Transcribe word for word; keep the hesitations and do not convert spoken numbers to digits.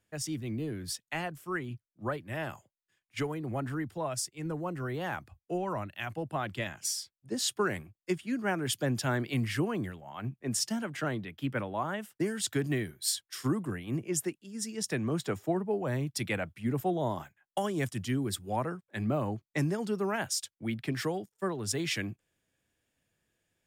S Evening News ad-free right now. Join Wondery Plus in the Wondery app or on Apple Podcasts. This spring, if you'd rather spend time enjoying your lawn instead of trying to keep it alive, there's good news. TruGreen is the easiest and most affordable way to get a beautiful lawn. All you have to do is water and mow, and they'll do the rest. Weed control, fertilization.